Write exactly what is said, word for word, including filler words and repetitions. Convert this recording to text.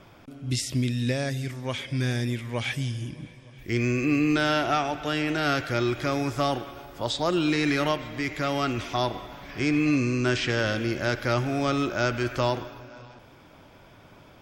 بسم الله الرحمن الرحيم إنا أعطيناك الكوثر فصل لربك وانحر إن شانئك هو الأبتر.